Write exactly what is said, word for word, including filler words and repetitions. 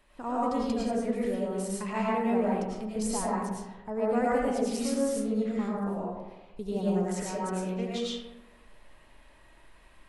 all the details of your feelings, I have no right, and besides, I regard them as useless and even harmful, began Alexey Alexeyevich.